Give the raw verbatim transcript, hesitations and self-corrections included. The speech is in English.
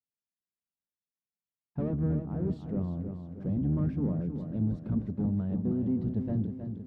However, I was strong, trained in martial arts, and was comfortable in my ability to defend it.